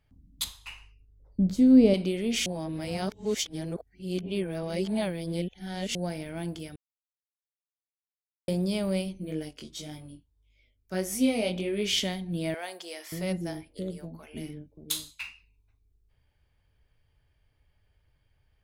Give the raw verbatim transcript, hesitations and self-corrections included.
Juu ya dirisha wa mayabu nyanukuhidira wa ingarenye wa ya rangi ya yenyewe ni la kijani. Pazia ya dirisha ni ya rangi ya fedha iliyokolea.